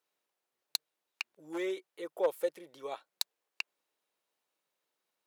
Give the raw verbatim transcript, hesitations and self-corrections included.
Uwei ekow fetri diwa.